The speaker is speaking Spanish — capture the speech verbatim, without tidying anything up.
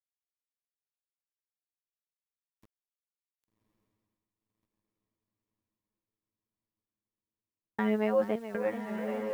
A mí me gusta el verde.